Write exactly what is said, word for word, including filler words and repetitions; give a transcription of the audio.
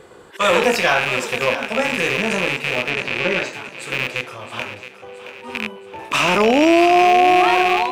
これは俺たちがあるんですけど、コメントで皆様の意見を分けてもらいました。それの結果はバロー。バロー